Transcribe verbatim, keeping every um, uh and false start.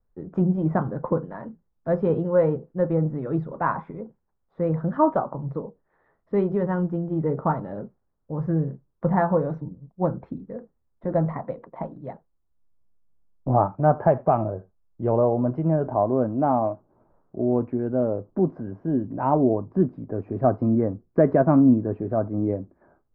经济上的困难，而且因为那边只有一所大学，所以很好找工作，所以基本上经济这一块呢，我是不太会有什么问题的，就跟台北不太一样。哇，那太棒了！有了我们今天的讨论，那我觉得不只是拿我自己的学校经验，再加上你的学校经验，